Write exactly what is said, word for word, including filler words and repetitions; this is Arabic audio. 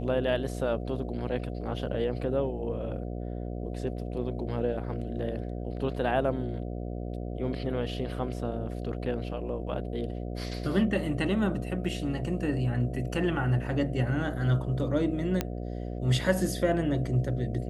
والله لا، لسه بطولة الجمهورية كانت من عشر أيام كده و... وكسبت بطولة الجمهورية الحمد لله يعني. وبطولة العالم يوم اتنين وعشرين خمسة في تركيا إن شاء الله، وبعد عيلي. طب انت انت ليه ما بتحبش انك انت يعني تتكلم عن الحاجات دي؟ يعني انا انا كنت قريب منك ومش حاسس فعلا انك انت ب-